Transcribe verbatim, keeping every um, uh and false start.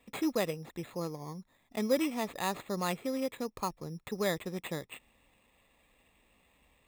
two weddings before long, and Liddy has asked for my heliotrope poplin to wear to the church.